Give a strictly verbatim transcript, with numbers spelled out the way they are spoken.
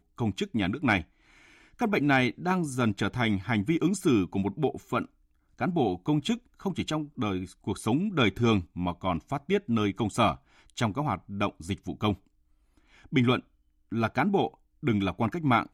công chức nhà nước này. Căn bệnh này đang dần trở thành hành vi ứng xử của một bộ phận cán bộ công chức không chỉ trong đời cuộc sống đời thường mà còn phát tiết nơi công sở, trong các hoạt động dịch vụ công. Bình luận là cán bộ, đừng là quan cách mạng